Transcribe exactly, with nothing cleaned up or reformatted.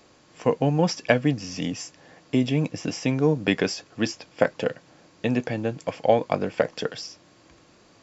for almost every disease ageing is the single biggest risk factor independent of all other factors